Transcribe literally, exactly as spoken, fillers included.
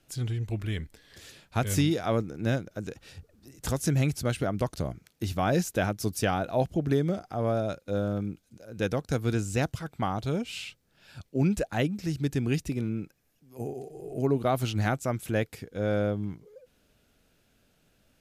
Das ist natürlich ein Problem. Hat ähm, sie, aber ne, also, trotzdem hängt zum Beispiel am Doktor. Ich weiß, der hat sozial auch Probleme, aber ähm, der Doktor würde sehr pragmatisch und eigentlich mit dem richtigen holographischen Herz am Fleck ähm,